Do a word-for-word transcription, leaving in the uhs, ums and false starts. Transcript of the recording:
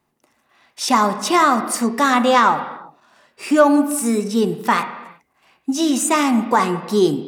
小巧出家了，向子引发，以善观境，